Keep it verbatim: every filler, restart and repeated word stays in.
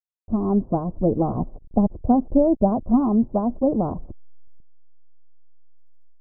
com slash weight loss. That's plushcare dot com slash weight loss.